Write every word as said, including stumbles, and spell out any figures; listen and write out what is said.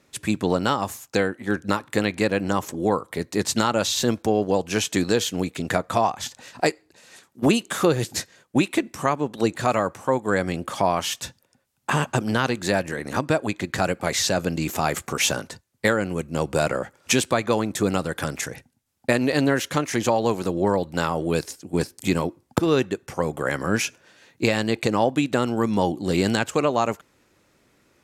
people enough, they're, you're not going to get enough work. It, it's not a simple, well, just do this and we can cut cost. I, we could, we could probably cut our programming cost. I'm not exaggerating. I'll bet we could cut it by seventy-five percent. Aaron would know better, just by going to another country. And and there's countries all over the world now with, with you know, good programmers, and it can all be done remotely, and that's what a lot of